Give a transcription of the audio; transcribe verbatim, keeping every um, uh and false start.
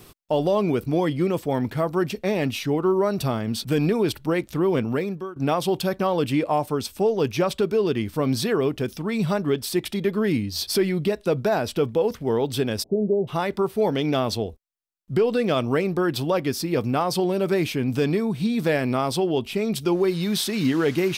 Along with more uniform coverage and shorter run times, the newest breakthrough in Rainbird nozzle technology offers full adjustability from zero to three hundred sixty degrees, so you get the best of both worlds in a single high-performing nozzle. Building on Rainbird's legacy of nozzle innovation, the new HEVAN nozzle will change the way you see irrigation.